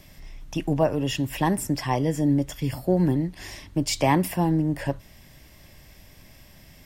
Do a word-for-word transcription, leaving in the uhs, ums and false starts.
Die oberirdischen Pflanzenteile sind mit Trichomen mit sternförmigen Köpfen